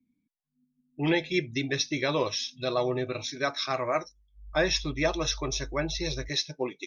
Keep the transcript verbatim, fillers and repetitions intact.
Un equip d'investigadors de la Universitat Harvard ha estudiat les conseqüències d'aquesta política.